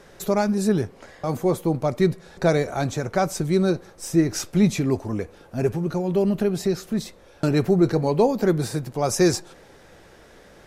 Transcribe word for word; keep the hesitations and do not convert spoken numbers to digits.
Ani de zile. Am fost un partid care a încercat să vină să explice lucrurile. În Republica Moldova nu trebuie să explici. În Republica Moldova trebuie să te plasezi